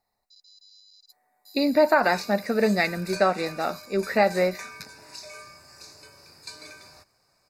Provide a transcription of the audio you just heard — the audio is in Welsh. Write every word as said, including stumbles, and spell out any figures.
Un peth arall mae'r cyfryngau'n ymddiddori ynddo yw crefydd.